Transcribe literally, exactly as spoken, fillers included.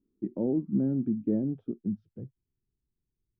The old man began to inspect